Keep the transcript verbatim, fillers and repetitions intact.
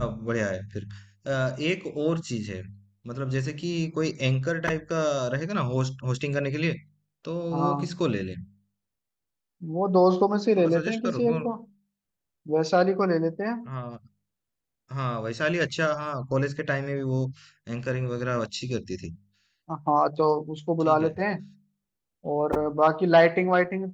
अब बढ़िया है फिर। अ, एक और चीज है, मतलब जैसे कि कोई एंकर टाइप का रहेगा ना होस्ट होस्टिंग करने के लिए, तो वो हाँ, किसको ले लें? वो दोस्तों में से ले थोड़ा लेते हैं सजेस्ट करो किसी एक कौन। को। वैशाली को ले लेते हैं। हाँ हाँ, वैशाली अच्छा, हाँ कॉलेज के टाइम में भी वो एंकरिंग वगैरह अच्छी करती थी। हाँ, तो उसको बुला ठीक है। लेते हैं। और बाकी लाइटिंग वाइटिंग